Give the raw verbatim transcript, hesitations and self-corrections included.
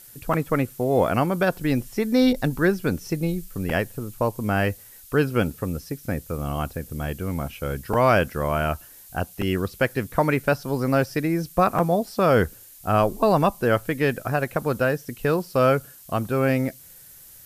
twenty twenty-four, and I'm about to be in Sydney and Brisbane. Sydney from the eighth to the twelfth of May, Brisbane from the sixteenth to the nineteenth of May, doing my show Dryer Dryer at the respective comedy festivals in those cities. But I'm also, uh, while I'm up there, I figured I had a couple of days to kill, so I'm doing